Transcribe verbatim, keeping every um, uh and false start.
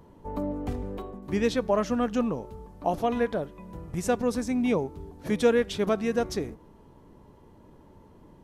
বিদেশে পড়াশোনার জন্য অফার লেটার, ভিসা প্রসেসিং নিয়েও ফিউচার এড সেবা দিয়ে যাচ্ছে